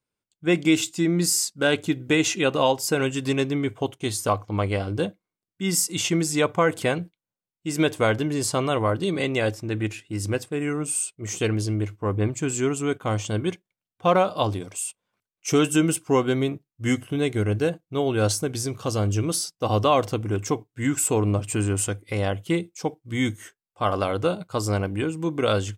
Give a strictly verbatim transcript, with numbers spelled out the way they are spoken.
Ve geçtiğimiz belki beş ya da altı sene önce dinlediğim bir podcast'te aklıma geldi. Biz işimizi yaparken hizmet verdiğimiz insanlar var değil mi? En nihayetinde bir hizmet veriyoruz. Müşterimizin bir problemi çözüyoruz ve karşına bir para alıyoruz. Çözdüğümüz problemin büyüklüğüne göre de ne oluyor aslında? Bizim kazancımız daha da artabiliyor. Çok büyük sorunlar çözüyorsak eğer ki çok büyük paralarda kazanabiliyoruz. Bu birazcık